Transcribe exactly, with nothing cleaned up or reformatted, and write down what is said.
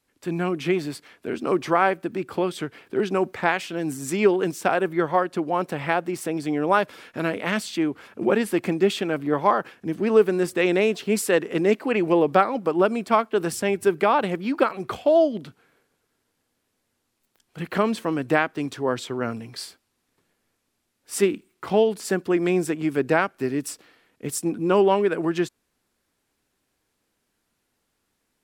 to know Jesus. There's no drive to be closer. There's no passion and zeal inside of your heart to want to have these things in your life. And I asked you, what is the condition of your heart? And if we live in this day and age, he said, iniquity will abound, but let me talk to the saints of God. Have you gotten cold? But it comes from adapting to our surroundings. See, cold simply means that you've adapted. It's, it's no longer that we're just